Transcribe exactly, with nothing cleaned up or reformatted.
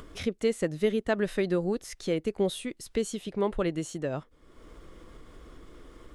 Crypter cette véritable feuille de route qui a été conçue spécifiquement pour les décideurs.